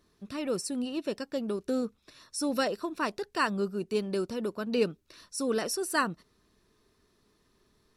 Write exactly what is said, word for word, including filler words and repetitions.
thay đổi suy nghĩ về các kênh đầu tư. Dù vậy, không phải tất cả người gửi tiền đều thay đổi quan điểm. Dù lãi suất giảm,